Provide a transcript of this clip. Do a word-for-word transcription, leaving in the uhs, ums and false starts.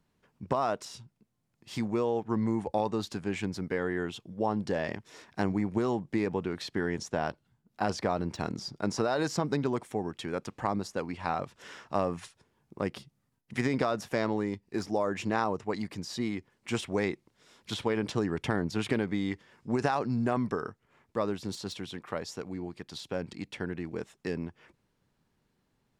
But he will remove all those divisions and barriers one day, and we will be able to experience that as God intends. And so that is something to look forward to. That's a promise that we have of, like, if you think God's family is large now with what you can see, just wait. Just wait until he returns. There's going to be, without number, brothers and sisters in Christ that we will get to spend eternity with in